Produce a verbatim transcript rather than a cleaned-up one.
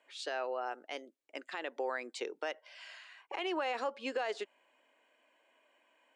So, um, and, and kind of boring too. But anyway, I hope you guys are